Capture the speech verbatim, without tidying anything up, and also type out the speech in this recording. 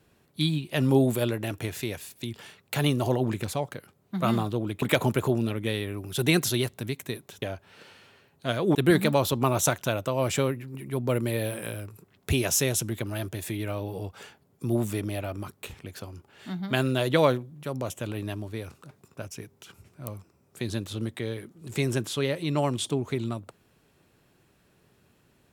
i en move eller en P F F-fil kan innehålla olika saker. Mm-hmm. Bland annat olika, olika kompressioner och grejer. Så det är inte så jätteviktigt. Ja. Det brukar mm-hmm. vara så att man har sagt så här att ah, kör, jobbar du med eh, P C så brukar man ha M P fyra och, och Move är mera Mac. Liksom. Mm-hmm. Men eh, jag, jag bara ställer in M O V. That's it. Ja, finns inte så mycket, det finns inte så enormt stor skillnad.